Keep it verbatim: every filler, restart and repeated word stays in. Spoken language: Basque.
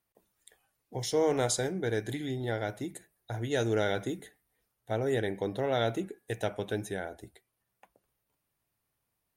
Oso ona zen bere dribblingagatik, abiaduragatik, baloiaren kontrolagatik eta potentziagatik.